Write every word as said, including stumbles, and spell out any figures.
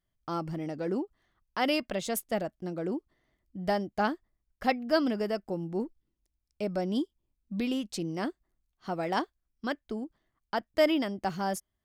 ಆಭರಣಗಳು, ಅರೆ-ಪ್ರಶಸ್ತ ರತ್ನಗಳು, ದಂತ, ಖಡ್ಗಮೃಗದ ಕೊಂಬು, ಎಬನಿ, ಬಿಳಿ ಚಿನ್ನ, ಹವಳ ಮತ್ತು ಅತ್ತರಿನಂತಹ